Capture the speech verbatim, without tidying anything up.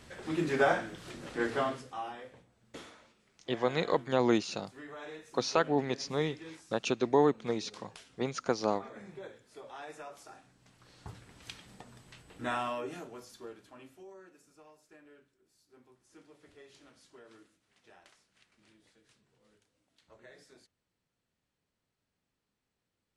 І вони обнялися. Косак був міцний, наче дубовий пнисько. Він сказав: